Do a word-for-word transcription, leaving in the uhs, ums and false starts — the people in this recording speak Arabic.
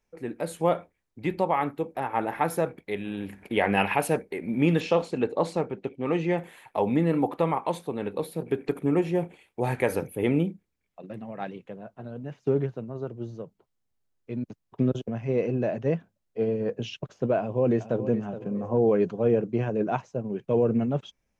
للأسوأ. دي طبعا تبقى على حسب ال... يعني على حسب مين الشخص اللي اتأثر بالتكنولوجيا، او مين المجتمع اصلا اللي اتأثر بالتكنولوجيا، وهكذا. فاهمني؟ الله ينور عليك. انا انا نفس وجهة النظر بالظبط، ان التكنولوجيا ما هي الا اداة. آه، الشخص بقى هو اللي يستخدمها في ان هو يتغير بيها للاحسن ويطور من نفسه،